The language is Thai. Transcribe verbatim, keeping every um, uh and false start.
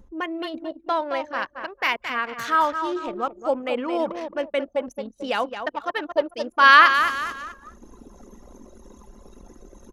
มันมีทุกตรงเลยค่ะ ตั้งแต่ทางเข้าที่เห็นว่าพรมในรูปมันเป็นพรมสีเขียว แต่พอเขาเป็นพรมสีฟ้า